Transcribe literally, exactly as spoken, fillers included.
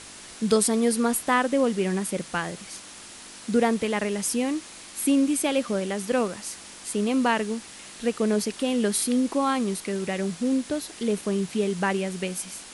Dos años más tarde volvieron a ser padres. Durante la relación, Cindy se alejó de las drogas. Sin embargo, reconoce que en los cinco años que duraron juntos le fue infiel varias veces.